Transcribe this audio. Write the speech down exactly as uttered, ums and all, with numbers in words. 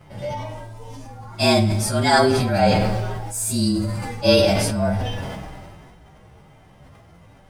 And so now we can write C A X O R.